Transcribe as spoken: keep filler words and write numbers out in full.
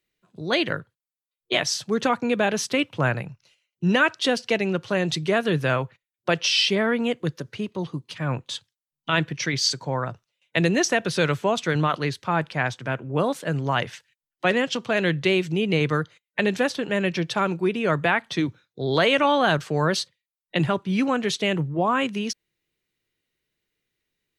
later. Yes, we're talking about estate planning. Not just getting the plan together, though, but sharing it with the people who count. I'm Patrice Sikora, and in this episode of Foster and Motley's podcast about wealth and life, financial planner Dave Nienaber and investment manager Tom Guidi are back to lay it all out for us and help you understand why these